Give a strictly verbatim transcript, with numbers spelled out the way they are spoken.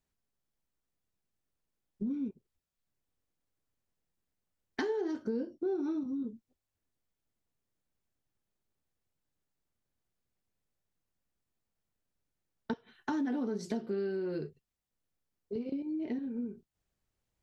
うん。ああ、なく、うんうんうん。ああ、なるほど、自宅。ええ、うんうん。